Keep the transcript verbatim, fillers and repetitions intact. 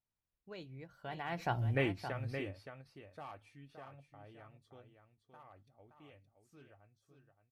位于河南省内乡县栅区乡白杨村大窑店自然自然